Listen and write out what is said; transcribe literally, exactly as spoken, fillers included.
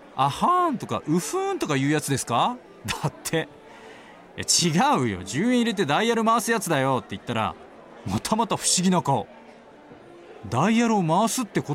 あはーんとかうふーんとかいうやつですか？だって。いや違うよ、じゅうえん入れてダイヤル回すやつだよって言ったら、またまた不思議な顔。ダイヤルを回すってこ